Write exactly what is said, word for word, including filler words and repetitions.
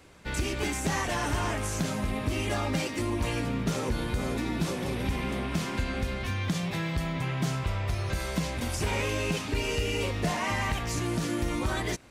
Deep inside our hearts, so we don't make the wind blow. Take me back to